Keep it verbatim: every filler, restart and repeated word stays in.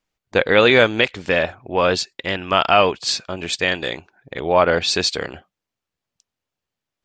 The earlier mikveh was, in Ma'at's understanding, a water cistern.